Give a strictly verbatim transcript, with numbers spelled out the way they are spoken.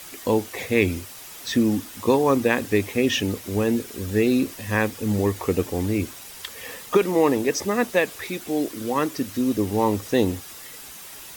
okay to go on that vacation when they have a more critical need. Good morning. It's not that people want to do the wrong thing.